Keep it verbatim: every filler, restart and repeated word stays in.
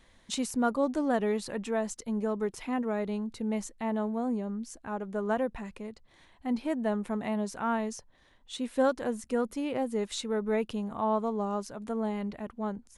She smuggled the letters addressed in Gilbert's handwriting to Miss Anna Williams out of the letter packet and hid them from Anna's eyes. She felt as guilty as if she were breaking all the laws of the land at once.